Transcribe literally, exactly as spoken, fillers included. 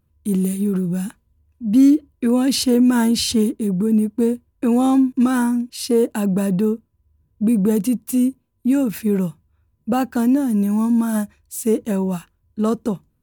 ilẹ̀ Yorùbá. Bí wọ́n ṣe máa ń ṣe ègbò ni pé wọ́n máa ń ṣe àgbàdo gbígbẹ títí yóò fi rọ̀. Bákan náà ni wọ́n máa ń se ẹ̀wà lọ́tọ̀.